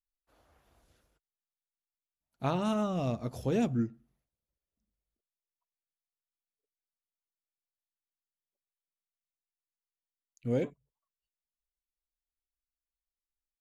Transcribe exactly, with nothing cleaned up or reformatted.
Ah, incroyable. Ouais.